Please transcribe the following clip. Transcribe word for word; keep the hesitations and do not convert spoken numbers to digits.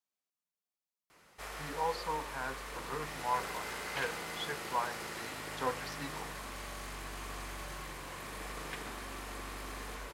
He also has a birthmark on his head, shaped like the Georgia's eagle.